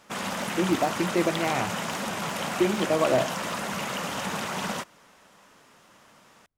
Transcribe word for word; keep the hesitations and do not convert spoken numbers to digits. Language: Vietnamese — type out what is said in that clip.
Tiếng gì ta? Tiếng Tây Ban Nha à? Tiếng người ta gọi là